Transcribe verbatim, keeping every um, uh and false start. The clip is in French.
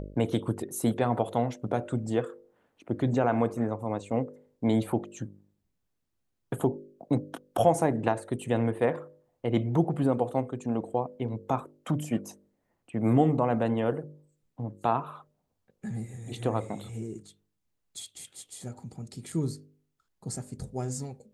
Mec, écoute, c'est hyper important. Je peux pas tout te dire. Je peux que te dire la moitié des informations. Mais il faut que tu, il faut qu'on prend ça avec glace, ce que tu viens de me faire. Elle est beaucoup plus importante que tu ne le crois et on part tout de suite. Tu montes dans la bagnole, on part et je te raconte. Mais tu, tu- tu- tu vas comprendre quelque chose. Quand ça fait trois ans qu'on